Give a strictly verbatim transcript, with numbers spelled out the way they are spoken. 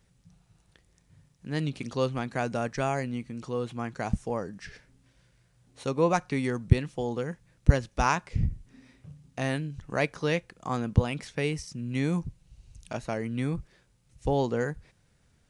And then you can close Minecraft.jar and you can close Minecraft Forge. So go back to your bin folder, press back, and right click on the blank space, new, uh, sorry, new folder.